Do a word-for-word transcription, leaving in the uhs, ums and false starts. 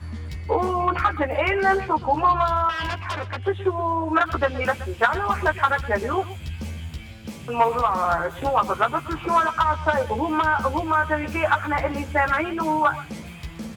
وتحدى الآن الحكومة ما تحركتش وما قدم لي الاستجابة، واحنا تحركنا اليوم. الموضوع شنو بالضبط وشنو اللي قاعد صاير؟ هما هما احنا اللي سامعين